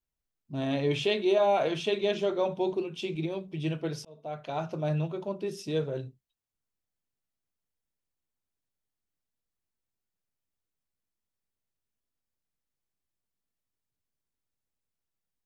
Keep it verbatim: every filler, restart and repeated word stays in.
É, eu cheguei a, eu cheguei a jogar um pouco no Tigrinho pedindo pra ele soltar a carta, mas nunca acontecia, velho.